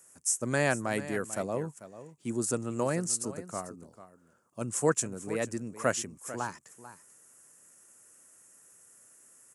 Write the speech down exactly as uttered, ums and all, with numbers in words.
That's the man, my dear fellow. He was an annoyance to the cardinal. Unfortunately, I didn't crush him flat.